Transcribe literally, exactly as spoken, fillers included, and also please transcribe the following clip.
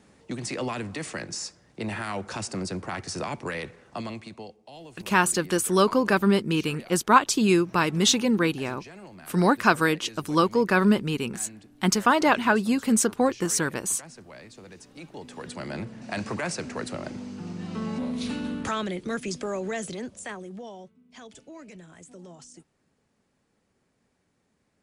You can see a lot of difference in how customs and practices operate among people all over the podcast of this local government meeting is brought to you by Michigan Radio. For more coverage of local government meetings and to find out how you can support this service, so that it's equal towards women and progressive towards women. Prominent Murfreesboro resident Sally Wall helped organize the lawsuit.